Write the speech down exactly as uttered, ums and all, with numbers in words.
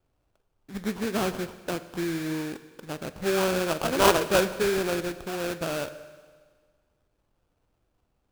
This is all just stuck to like a toy, like, not like close to related toy, but